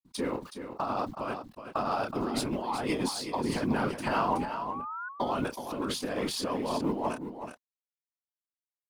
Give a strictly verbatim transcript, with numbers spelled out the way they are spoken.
to. Uh, but uh, the reason why is I'll be heading out of town on Thursday, so uh, we want it.